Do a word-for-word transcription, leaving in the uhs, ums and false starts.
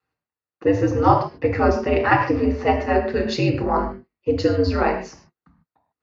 This is not because they actively set out to achieve one, Hitchens writes.